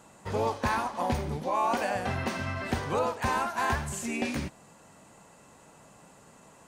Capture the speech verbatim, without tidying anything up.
Boat out on the water, boat out at sea.